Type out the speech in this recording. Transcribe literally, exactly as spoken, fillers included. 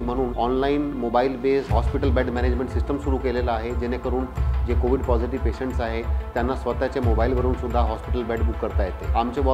म्हणून online mobile based hospital bed management system सुरू केलेला आहे, जेणेकरून जे कोविड पॉझिटिव्ह पेशंट्स आहे त्यांना स्वतःच्या मोबाईलवरून सुद्धा हॉस्पिटल बेड बुक करता येते। आमचे